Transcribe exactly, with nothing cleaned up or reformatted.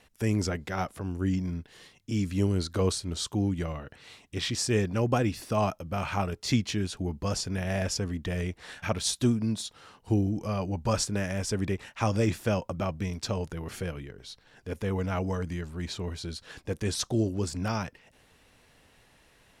things I got from reading Eve Ewing's Ghost in the Schoolyard. And she said nobody thought about how the teachers who were busting their ass every day, how the students who uh, were busting their ass every day, how they felt about being told they were failures, that they were not worthy of resources, that their school was not